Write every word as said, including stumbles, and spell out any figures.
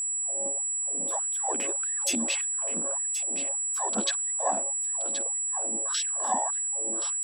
从昨天的今天，今天走到这一块，走到这一块，很好了，很